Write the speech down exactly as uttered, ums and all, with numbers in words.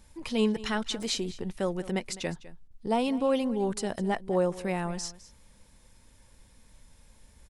Clean the pouch of the sheep and fill with the mixture. Lay in boiling water and let boil three hours.